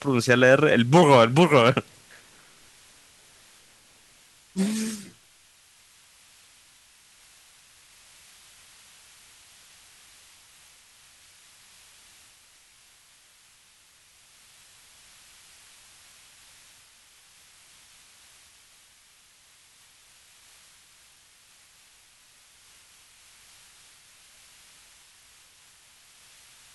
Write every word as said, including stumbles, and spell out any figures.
pronunciar la R, el burro, el burro.